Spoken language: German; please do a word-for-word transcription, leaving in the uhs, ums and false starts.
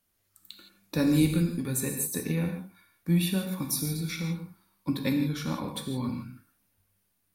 Daneben übersetzte er Bücher französischer und englischer Autoren.